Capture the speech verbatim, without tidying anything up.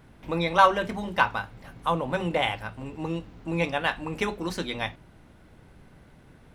มึงยังเล่าเรื่องที่พุ่งกลับอ่ะเอาหนมให้มึงแดกอ่ะมึงมึงมึงอย่างนั้นอ่ะมึงคิดว่ากูรู้สึกยังไง